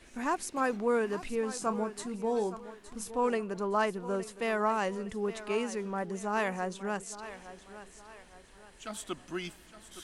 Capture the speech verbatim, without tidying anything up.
Perhaps my word appears somewhat too bold, postponing the delight of those fair eyes into which gazing my desire has rest. Just a brief